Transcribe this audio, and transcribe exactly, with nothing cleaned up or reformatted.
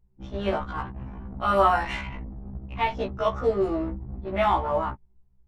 พี่เหรอคะเออแค่คิดก็คือคิดไม่ออกแล้วอะ